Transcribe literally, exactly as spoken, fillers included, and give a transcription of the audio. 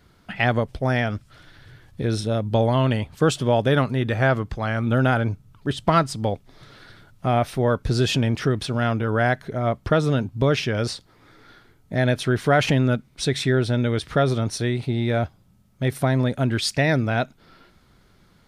have a plan is uh, baloney. First of all, they don't need to have a plan. They're not in, responsible uh, for positioning troops around Iraq. Uh, President Bush is, and it's refreshing that six years into his presidency, he uh, may finally understand that.